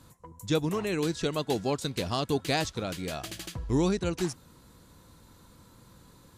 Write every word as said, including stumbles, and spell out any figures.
जब उन्होंने रोहित शर्मा को वॉटसन के हाथों कैच करा दिया, रोहित अड़तीस